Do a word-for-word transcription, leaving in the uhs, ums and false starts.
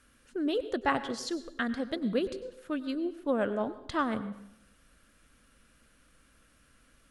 I've made the badger soup and have been waiting for you for a long time.